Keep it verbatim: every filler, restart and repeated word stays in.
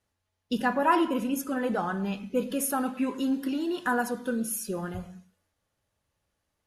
I caporali preferiscono le donne perché sono più inclini alla sottomissione.